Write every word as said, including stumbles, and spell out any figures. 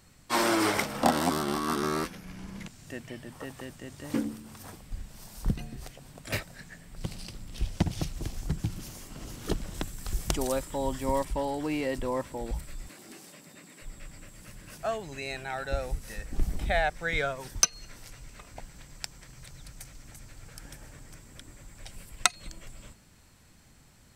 Joyful, joyful, we adoreful. Oh, Leonardo DiCaprio.